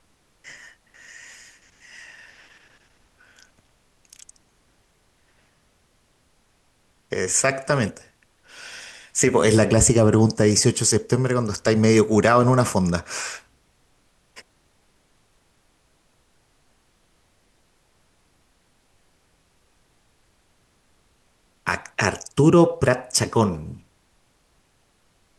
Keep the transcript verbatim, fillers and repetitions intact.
Exactamente. Sí, pues es la clásica pregunta dieciocho de septiembre cuando estáis medio curado en una fonda. A- Arturo Prat Chacón.